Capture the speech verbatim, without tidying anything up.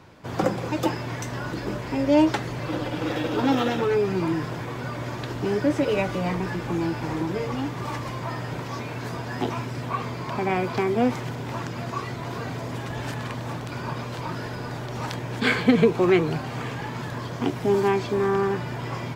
살짝 한데 어머 어머 어머 어머 그 소리가 돼야 하기 때문에ただうちゃんですごめんね。はい、洗顔します。